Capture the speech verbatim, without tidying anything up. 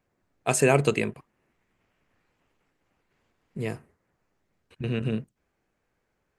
Hace harto tiempo. Ya.